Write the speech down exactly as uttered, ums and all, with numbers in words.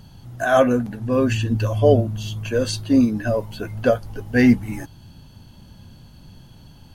Out of devotion to Holtz, Justine helps abduct the baby.